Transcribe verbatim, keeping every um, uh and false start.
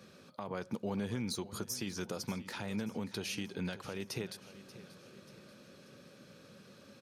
arbeiten ohnehin so präzise, dass man keinen Unterschied in der Qualität